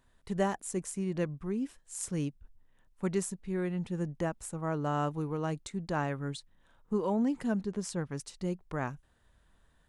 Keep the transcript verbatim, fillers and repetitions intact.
To that succeeded a brief sleep, for disappearing into the depths of our love, we were like two divers who only come to the surface to take breath.